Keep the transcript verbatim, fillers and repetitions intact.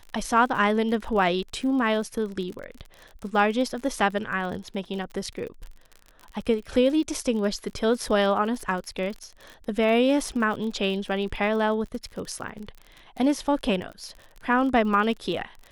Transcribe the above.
I saw the island of Hawaii two miles to the leeward, the largest of the seven islands making up this group. I could clearly distinguish the tilled soil on its outskirts, the various mountain chains running parallel with its coastline, and its volcanoes, crowned by Mauna Kea,